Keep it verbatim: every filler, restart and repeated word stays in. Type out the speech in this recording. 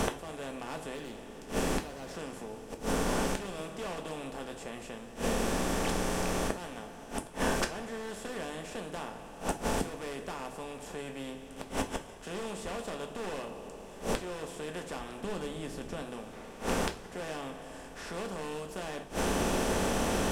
放在马嘴里，让它顺服，就能调动它的全身。看呐，船只虽然甚大，又被大风吹逼，只用小小的舵就随着掌舵的意思转动，这样舌头在